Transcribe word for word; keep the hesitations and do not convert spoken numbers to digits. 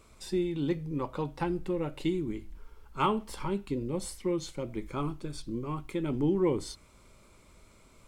Si lignocal tantora kiwi, aut haec in nostros fabricates machina muros.